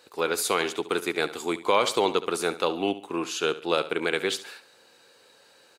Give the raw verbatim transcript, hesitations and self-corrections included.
Declarações do presidente Rui Costa, onde apresenta lucros pela primeira vez.